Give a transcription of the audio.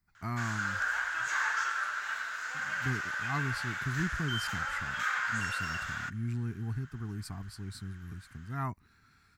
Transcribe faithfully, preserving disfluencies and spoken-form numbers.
Um, but obviously, because we play with Snapshot most of the time. Usually, it will hit the release, obviously, as soon as the release comes out.